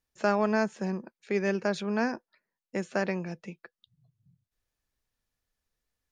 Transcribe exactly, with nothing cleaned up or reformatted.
ezaguna zen fideltasuna ezarengatik.